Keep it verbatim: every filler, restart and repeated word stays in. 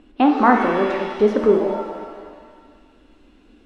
Aunt Martha looked her disapproval.